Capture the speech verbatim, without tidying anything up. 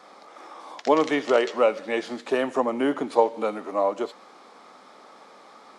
One of these resignations came from a new consultant endocrinologist